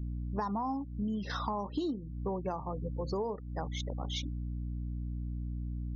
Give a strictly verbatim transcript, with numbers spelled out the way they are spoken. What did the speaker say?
و ما می‌خواهیم رویاهای بزرگ داشته باشیم.